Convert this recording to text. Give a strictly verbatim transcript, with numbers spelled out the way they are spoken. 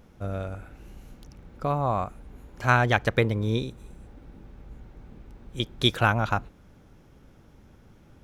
เออก็ถ้าอยากจะเป็นอย่างนี้อีกกี่ครั้งอะครับ